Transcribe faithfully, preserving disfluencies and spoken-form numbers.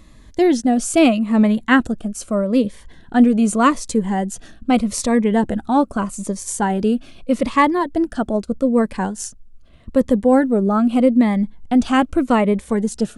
There is no saying how many applicants for relief under these last two heads might have started up in all classes of society if it had not been coupled with the workhouse. But the board were long-headed men and had provided for this difference.